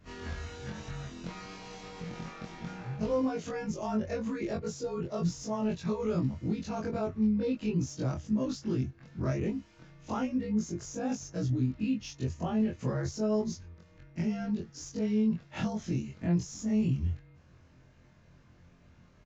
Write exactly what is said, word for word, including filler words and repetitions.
Hello, my friends. On every episode of Sonitotum, we talk about making stuff, mostly writing, finding success as we each define it for ourselves, and staying healthy and sane.